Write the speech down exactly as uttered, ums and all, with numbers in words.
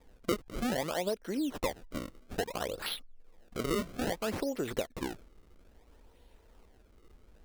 Who on all that green stuff?" said Alice. "Where did my soldiers get to?"